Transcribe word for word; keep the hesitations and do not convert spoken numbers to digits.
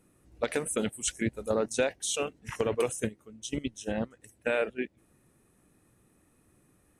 La canzone fu scritta dalla Jackson in collaborazione con Jimmy Jam e Terry Lewis.